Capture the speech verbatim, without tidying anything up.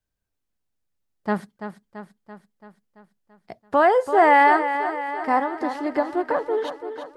Tá, tá, tá, tá, tá, tá, tá. Pois é. Caramba, tô te ligando pra cá.